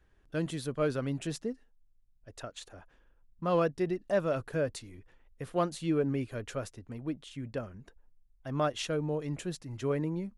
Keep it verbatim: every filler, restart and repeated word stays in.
Don't you suppose I'm interested? I touched her. Moa, did it ever occur to you, if once you and Miko trusted me, which you don't, I might show more interest in joining you?